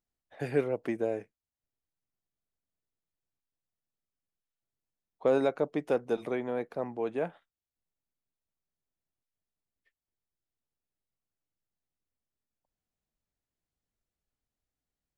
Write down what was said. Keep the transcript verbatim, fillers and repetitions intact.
Rápida. ¿Cuál es la capital del reino de Camboya?